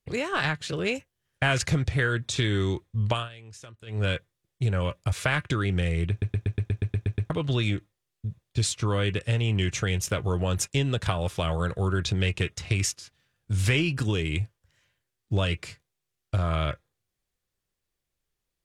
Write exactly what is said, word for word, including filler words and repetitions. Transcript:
Yeah, actually. As compared to buying something that, you know, a factory made, probably destroyed any nutrients that were once in the cauliflower in order to make it taste vaguely like uh,